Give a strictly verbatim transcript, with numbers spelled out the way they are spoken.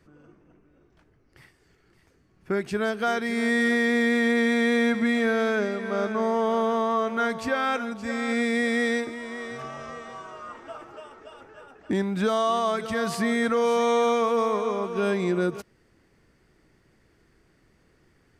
فکر غریبی منو نکردی، اینجا کسی رو غیر